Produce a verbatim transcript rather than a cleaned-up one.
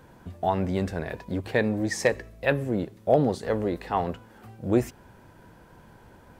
on the internet. You can reset every, almost every account with